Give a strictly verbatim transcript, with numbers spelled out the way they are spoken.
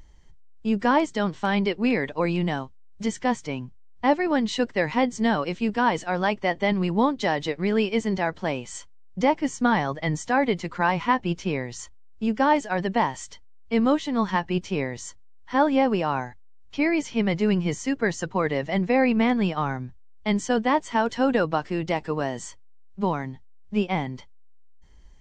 You guys don't find it weird or you know, disgusting? Everyone shook their heads. No, if you guys are like that then we won't judge, it really isn't our place. Deku smiled and started to cry happy tears. You guys are the best. Emotional happy tears. Hell yeah we are. Kiri's Hima doing his super supportive and very manly arm. And so that's how Todoboku Deku was born. The end.